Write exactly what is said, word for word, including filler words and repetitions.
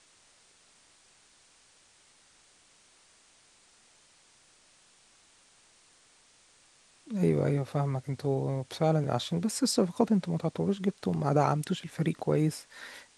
ايوه ايوه فاهمك. انتوا فعلا عشان بس الصفقات انتوا ما تعتبروش جبتوا، ما دعمتوش الفريق كويس.